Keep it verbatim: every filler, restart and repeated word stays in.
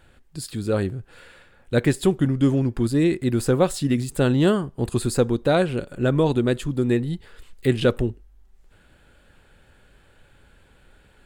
de ce qui vous arrive. La question que nous devons nous poser est de savoir s'il existe un lien entre ce sabotage, la mort de Matthew Donnelly et le Japon.